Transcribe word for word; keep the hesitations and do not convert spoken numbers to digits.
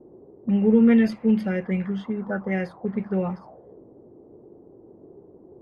Ingurumen hezkuntza eta inklusibitatea eskutik doaz.